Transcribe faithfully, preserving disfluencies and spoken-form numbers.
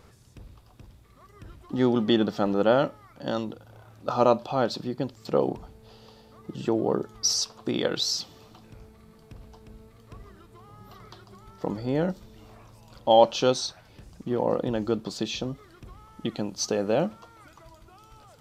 You will be the defender there. And the Harad Pirates, if you can throw your spears from here. Archers, you're in a good position. You can stay there.